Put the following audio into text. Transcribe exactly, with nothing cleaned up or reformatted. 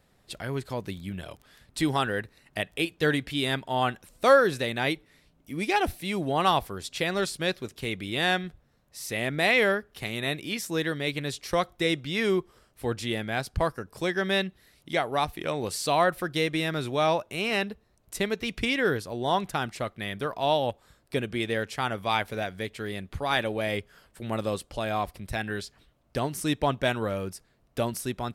I always call it the you know, two hundred at eight thirty p.m. on Thursday night. We got a few one-offers. Chandler Smith with K B M. Sam Mayer, K and N East leader, making his truck debut for G M S. Parker Kligerman. You got Rafael Lessard for K B M as well. And Timothy Peters, a longtime truck name. They're all going to be there trying to vie for that victory and pry it away from one of those playoff contenders. Don't sleep on Ben Rhodes. Don't sleep on